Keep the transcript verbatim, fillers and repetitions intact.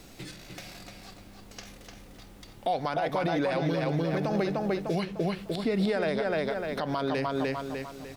ออกมาได้ก็ดีแล้วมึงไม่ต้องไปต้องไปโอ๊ยโอ๊ยเฮี้ยเฮี้ยอะไรกันกับมันเลย